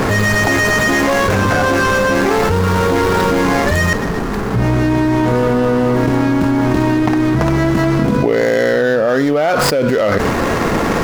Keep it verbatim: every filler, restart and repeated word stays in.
Where are you at, Cedric? Oh,